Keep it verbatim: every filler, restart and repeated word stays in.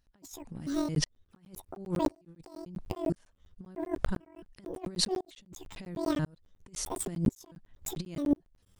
I shook my head. I had already retained both my willpower and the resolution to carry out this adventure to the end.